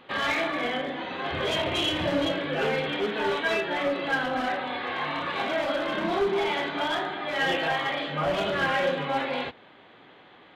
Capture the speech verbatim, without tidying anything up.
Those who help us realize we are important.